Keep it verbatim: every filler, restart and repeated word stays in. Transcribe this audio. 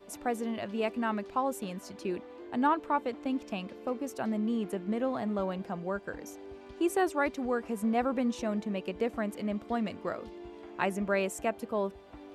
is president of the Economic Policy Institute, a nonprofit think tank focused on the needs of middle and low-income workers. He says right to work has never been shown to make a difference in employment growth. Eisenbray is skeptical of